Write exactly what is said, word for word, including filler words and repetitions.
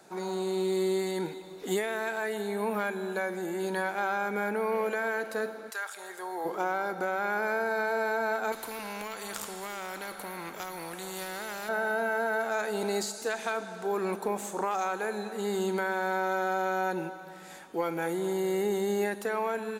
يا أيها الذين آمنوا لا تتخذوا آباءكم وإخوانكم أولياء إن استحبوا الكفر على الإيمان ومن يتول